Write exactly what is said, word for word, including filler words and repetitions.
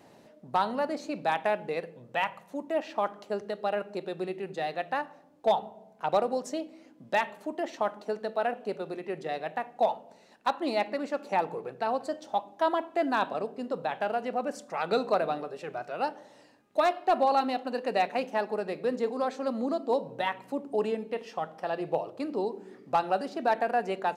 বাংলাদেশি ব্যাটারদের ব্যাকফুটে শট খেলতে পারার ক্যাপাবিলিটির জায়গাটা কম। আবারও বলছি, ব্যাকফুটে শট খেলতে পারার ক্যাপাবিলিটির জায়গাটা কম। আপনি একটা বিষয় খেয়াল করবেন, তা হচ্ছে ছক্কা মারতে না পারুক কিন্তু ব্যাটাররা যেভাবে স্ট্রাগল করে বাংলাদেশের ব্যাটাররা, কয়েকটা বল আমি আপনাদেরকে দেখাই, খেয়াল করে দেখবেন, যেগুলো আসলে মূলত ব্যাকফুট ওরিয়েন্টেড শট খেলারই বল, কিন্তু বাংলাদেশি ব্যাটাররা যে কাজ